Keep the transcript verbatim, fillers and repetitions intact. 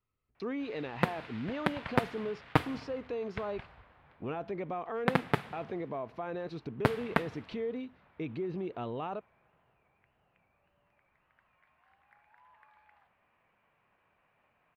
Three and a half million customers who say things like, when I think about earning, I think about financial stability and security. It gives me a lot of